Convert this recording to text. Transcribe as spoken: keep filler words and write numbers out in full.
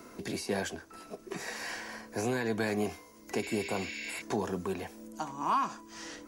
и присяжных. Знали бы они, какие там споры были. А,